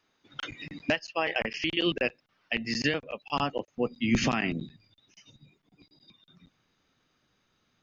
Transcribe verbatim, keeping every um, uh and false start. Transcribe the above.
That's why I feel that I deserve a part of what you find.